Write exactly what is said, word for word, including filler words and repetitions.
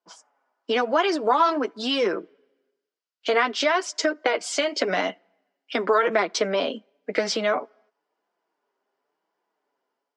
You know, what is wrong with you? And I just took that sentiment and brought it back to me because, you know,